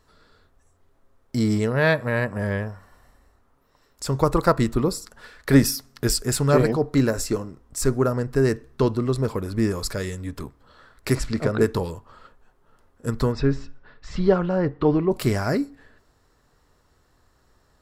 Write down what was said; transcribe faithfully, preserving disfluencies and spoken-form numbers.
Y... son cuatro capítulos. Chris, es, es una sí. recopilación seguramente de todos los mejores videos que hay en YouTube, que explican okay. de todo. Entonces, sí habla de todo lo que hay,